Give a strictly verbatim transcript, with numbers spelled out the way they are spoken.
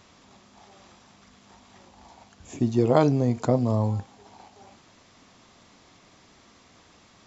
федеральные каналы